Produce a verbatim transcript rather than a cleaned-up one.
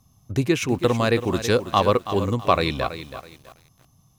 അധിക ഷൂട്ടർമാരെക്കുറിച്ച് അവർ ഒന്നും പറയില്ല.